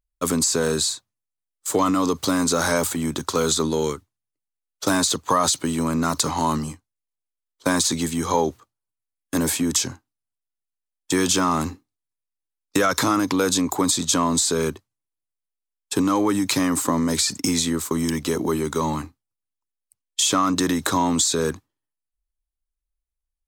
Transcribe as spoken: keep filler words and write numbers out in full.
eleven says, "For I know the plans I have for you, declares the Lord, plans to prosper you and not to harm you, plans to give you hope and a future." Dear John, the iconic legend Quincy Jones said, "To know where you came from makes it easier for you to get where you're going." Sean Diddy Combs said,